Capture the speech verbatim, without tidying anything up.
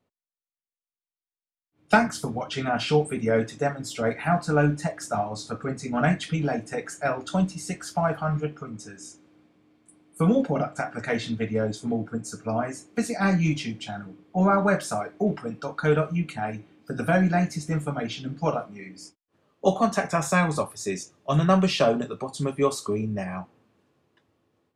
Thanks for watching our short video to demonstrate how to load textiles for printing on H P Latex L twenty-six five hundred printers. For more product application videos from Allprint Supplies, visit our YouTube channel or our website allprint dot co dot U K for the very latest information and product news. Or contact our sales offices on the number shown at the bottom of your screen now.